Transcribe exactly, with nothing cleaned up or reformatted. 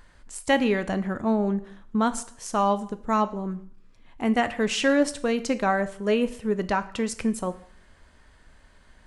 steadier than her own, must solve the problem, and that her surest way to Garth lay through the doctor's consult.